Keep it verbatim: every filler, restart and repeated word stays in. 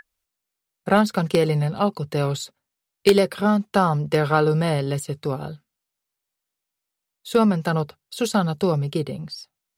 Ranskankielinen alkuteos Il est grand temps de rallumer les étoiles. Suomentanut Susanna Tuomi Giddings.